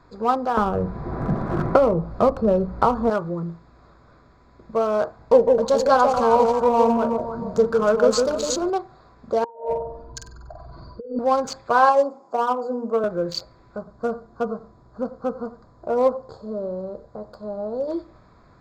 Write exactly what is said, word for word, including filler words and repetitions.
One dollar. Oh, okay, I'll have one. But, oh, I just got a call from the cargo station that wants five thousand burgers. Okay, okay.